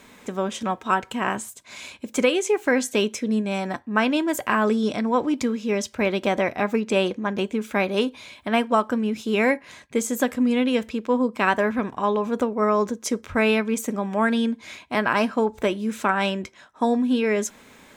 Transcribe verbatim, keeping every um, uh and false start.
devotional podcast. If today is your first day tuning in, my name is Ali, and what we do here is pray together every day, Monday through Friday, and I welcome you here. This is a community of people who gather from all over the world to pray every single morning, and I hope that you find home here as well.